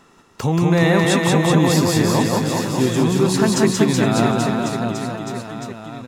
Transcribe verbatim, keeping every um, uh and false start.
동네에 혹시 공원 있으세요? 요즘 산책길이나